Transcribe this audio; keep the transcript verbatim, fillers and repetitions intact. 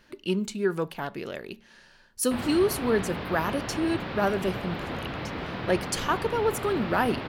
into your vocabulary. So use words of gratitude rather than complaint. Like, talk about what's going right